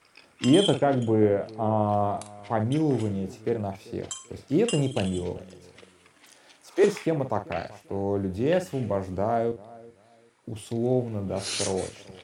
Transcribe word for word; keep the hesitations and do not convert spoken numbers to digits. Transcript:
И это как бы а, помилование теперь на всех. То есть, и это не помилование. Теперь схема такая, что людей освобождают условно-досрочно.